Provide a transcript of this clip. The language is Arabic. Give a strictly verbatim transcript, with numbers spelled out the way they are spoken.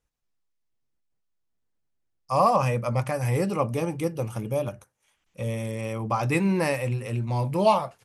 اه هيبقى مكان هيضرب جامد جدا، خلي بالك. آه وبعدين ال- الموضوع